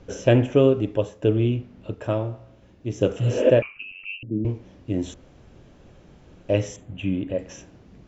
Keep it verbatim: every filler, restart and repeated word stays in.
The central depository account is the first step in S G X.